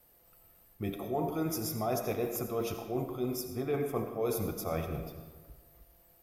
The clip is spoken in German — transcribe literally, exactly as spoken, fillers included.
Mit Kronprinz ist meist der letzte deutsche Kronprinz Wilhelm von Preußen bezeichnet.